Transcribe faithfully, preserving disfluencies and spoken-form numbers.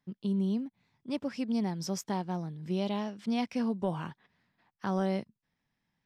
iným, nepochybne nám zostáva len viera v nejakého Boha. Ale